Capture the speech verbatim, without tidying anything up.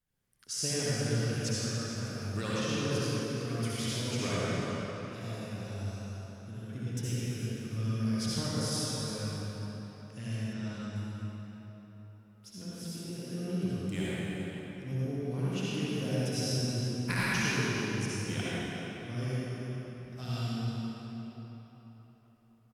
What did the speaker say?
Sam, it's real shit. Right. And, uh, you know, people take it for motorized cars. And, um, sometimes you don't need them. Yeah. Well, why don't you give that to some actual kids? Yeah. Right? Um,